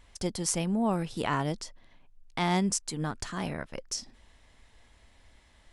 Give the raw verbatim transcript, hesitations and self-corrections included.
To say more, he added, and do not tire of it.